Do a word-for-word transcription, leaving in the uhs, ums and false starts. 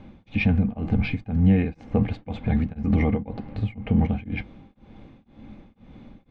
wciśniętym Altem Shiftem nie jest dobry sposób, jak widać, to dużo roboty. Zresztą tu można się gdzieś